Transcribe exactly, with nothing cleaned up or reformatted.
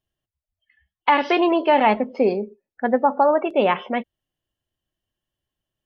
Erbyn i ni gyrraedd y tŷ, roedd y bobl wedi deall mai